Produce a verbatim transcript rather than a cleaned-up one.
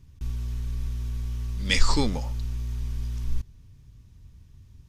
Mejumo.